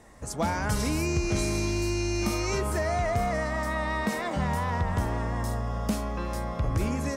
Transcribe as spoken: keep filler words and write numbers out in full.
That's why I'm easy. I'm easy